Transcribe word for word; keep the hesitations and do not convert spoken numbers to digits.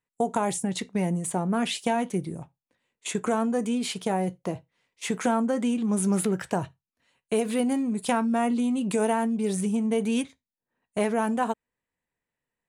O karşısına çıkmayan insanlar şikayet ediyor. Şükranda değil şikayette, şükranda değil mızmızlıkta. Evrenin mükemmelliğini gören bir zihinde değil, evrende